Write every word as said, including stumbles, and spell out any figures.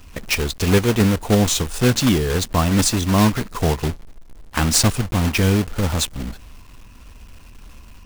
Lectures delivered in the course of thirty years by Missus Margaret Caudle, and suffered by Job, her husband.